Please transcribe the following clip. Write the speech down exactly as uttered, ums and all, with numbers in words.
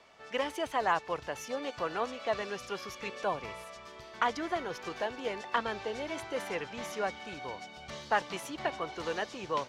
gracias a la aportación económica de nuestros suscriptores. Ayúdanos tú también a mantener este servicio activo. Participa con tu donativo